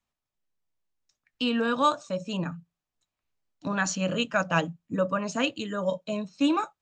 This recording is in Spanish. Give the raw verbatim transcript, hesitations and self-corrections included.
y luego cecina, una sierrica tal, lo pones ahí y luego encima